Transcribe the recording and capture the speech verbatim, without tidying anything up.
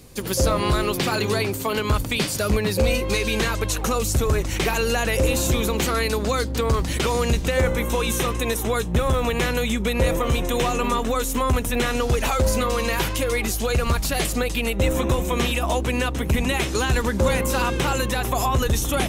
For something I know's probably right in front of my feet. Stubborn as me, maybe not, but you're close to it. Got a lot of issues, I'm trying to work through them. Going to therapy for you something that's worth doing. When I know you've been there for me through all of my worst moments, and I know it hurts knowing that I carry this weight on my chest, making it difficult for me to open up and connect. A lot of regrets, I apologize for all of the stress.